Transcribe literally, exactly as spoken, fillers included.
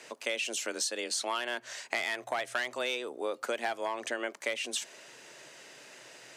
implications for the city of Salina, and quite frankly, could have long-term implications